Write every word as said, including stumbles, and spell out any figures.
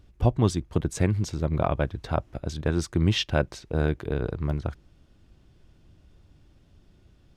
Popmusikproduzenten zusammengearbeitet habe, also der das gemischt hat, äh, man sagt